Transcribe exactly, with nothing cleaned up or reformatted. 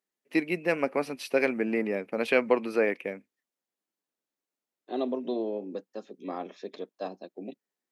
كتير جدًا إنك مثلًا تشتغل بالليل يعني، فأنا شايف برضه زيّك يعني. أنا برضه باتّفق مع الفكرة بتاعتك وم